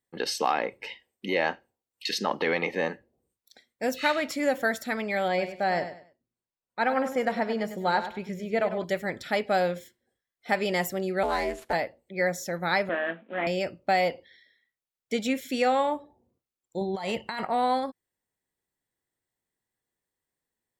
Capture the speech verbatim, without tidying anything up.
just like, yeah, just not do anything. It was probably, too, the first time in your life that, I don't want to say the heaviness left, because you get a whole different type of heaviness when you realize that you're a survivor, right? But did you feel light at all?